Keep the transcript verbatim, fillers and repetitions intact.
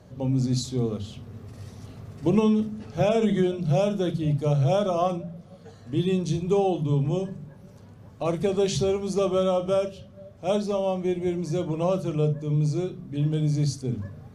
yapmamızı istiyorlar. Bunun her gün, her dakika, her an bilincinde olduğumu, arkadaşlarımızla beraber her zaman birbirimize bunu hatırlattığımızı bilmenizi isterim.